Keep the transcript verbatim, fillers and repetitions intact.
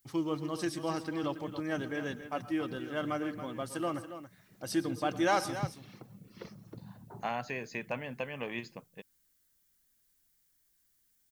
fútbol, no sé si vos has tenido la oportunidad de ver el partido del Real Madrid con el Barcelona. Ha sido un partidazo. Ah, sí, sí, también, también lo he visto.